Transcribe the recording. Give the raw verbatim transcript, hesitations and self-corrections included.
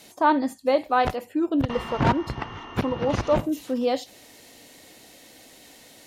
Kasachstan ist weltweit der führende Lieferant von Rohstoffen zur Herstellung